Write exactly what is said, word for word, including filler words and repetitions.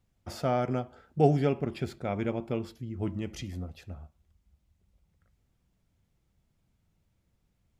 Kasárna, bohužel pro česká vydavatelství hodně příznačná.